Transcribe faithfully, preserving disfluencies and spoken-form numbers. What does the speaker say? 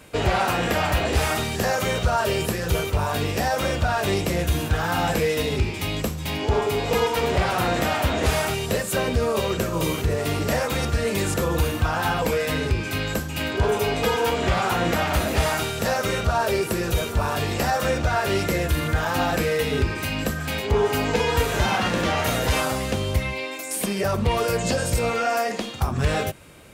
Yeah, yeah, yeah. Everybody feel the party, everybody getting naughty. Oh, oh, yeah, yeah, yeah. It's a new, new day, everything is going my way. Oh, oh, yeah, yeah, yeah. Everybody feel the party, everybody getting naughty. Oh, oh, yeah, yeah, yeah. See, I'm more than just alright, I'm happy.